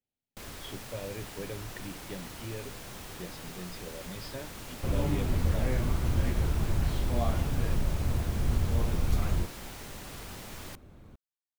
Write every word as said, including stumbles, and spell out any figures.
Su padre fuera un Christian Pierre de ascendencia danesa y Claudia Montagne.